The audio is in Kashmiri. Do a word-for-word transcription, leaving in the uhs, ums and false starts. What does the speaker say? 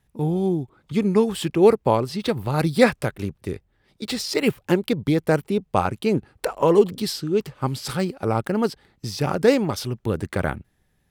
اوہ! یہ نوٚو سٹور پالیسی چھےٚ واریاہ تکلیف دہ۔ یہ چھےٚ صرف امہ کہ بے ترتیب پارکنگ تہٕ آلودگی سۭتۍ ہمسایہ علاقن منٛز زیادٕ مسلہٕ پٲدٕ کران۔